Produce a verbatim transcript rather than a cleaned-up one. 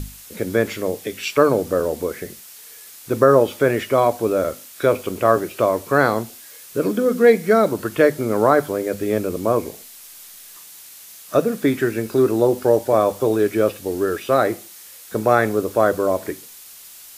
conventional external barrel bushing. The barrel's finished off with a custom target style crown that'll do a great job of protecting the rifling at the end of the muzzle. Other features include a low-profile, fully adjustable rear sight, combined with a fiber optic